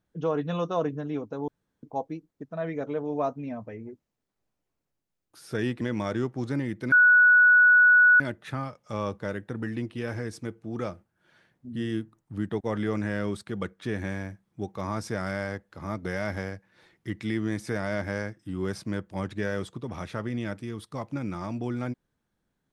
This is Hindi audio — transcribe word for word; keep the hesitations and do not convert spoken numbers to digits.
जो ओरिजिनल होता है ओरिजिनल ही होता है, वो कॉपी कितना भी कर ले वो बात नहीं आ पाएगी। सही में मारियो पूजे ने इतने अच्छा कैरेक्टर बिल्डिंग किया है इसमें पूरा, कि हम्म। वीटो कॉर्लियोन है, उसके बच्चे हैं, वो कहाँ से आया है, कहाँ गया है, इटली में से आया है, यूएस में पहुंच गया है, उसको तो भाषा भी नहीं आती है, उसको अपना नाम बोलना